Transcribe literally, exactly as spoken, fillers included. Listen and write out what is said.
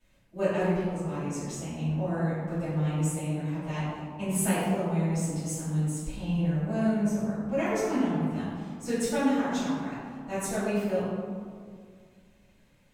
what other people's bodies are saying, or what their mind is saying, or have that insightful awareness into someone's pain or wounds or whatever's going on with them. So it's from the heart chakra. That's where we feel